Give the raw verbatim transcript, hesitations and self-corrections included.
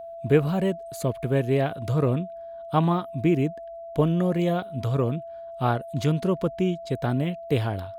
ᱵᱮᱣᱦᱟᱨᱮᱫ software ᱨᱮᱭᱟᱜ ᱫᱷᱚᱨᱚᱱ ᱟᱢᱟᱜ ᱵᱤᱨᱤᱫ, ᱯᱚণ্ᱱᱚ ᱨᱮᱭᱟᱜ ᱫᱷᱚᱨᱚᱱ ᱟᱨ ᱡᱚᱱᱛᱨᱚᱯᱟᱹᱛᱤ ᱪᱮᱛᱟᱱᱮ ᱴᱮᱦᱟᱲᱟ ᱾